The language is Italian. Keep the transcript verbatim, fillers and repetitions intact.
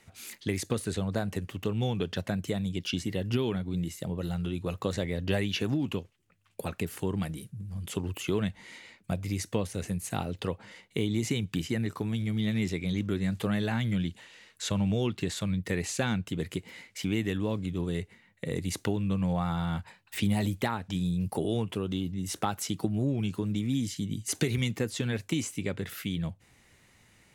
Le risposte sono tante in tutto il mondo, è già tanti anni che ci si ragiona, quindi stiamo parlando di qualcosa che ha già ricevuto qualche forma di non soluzione ma di risposta senz'altro, e gli esempi sia nel Convegno Milanese che nel libro di Antonella Agnoli sono molti e sono interessanti, perché si vede luoghi dove eh, rispondono a finalità di incontro, di, di spazi comuni, condivisi, di sperimentazione artistica perfino.